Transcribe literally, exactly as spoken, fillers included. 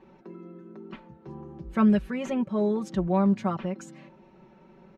From the freezing poles to warm tropics,